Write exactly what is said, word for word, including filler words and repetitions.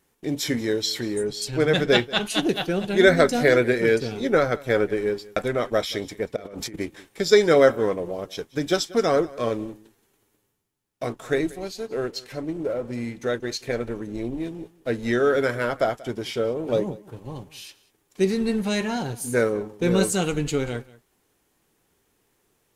in two years, three years, whenever they, I'm sure they filmed. You know how Canada is. You know how Canada is. They're not rushing to get that on T V because they know everyone will watch it. They just put out on on Crave, was it, or it's coming uh, the Drag Race Canada reunion a year and a half after the show. Like, oh gosh, they didn't invite us. No, they no. must not have enjoyed our